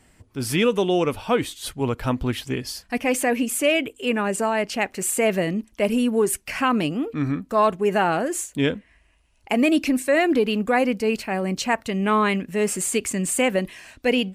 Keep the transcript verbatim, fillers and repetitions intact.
The zeal of the Lord of hosts will accomplish this. Okay, so he said in Isaiah chapter seven that he was coming, mm-hmm. God with us. Yeah. And then he confirmed it in greater detail in chapter nine, verses six and seven. But he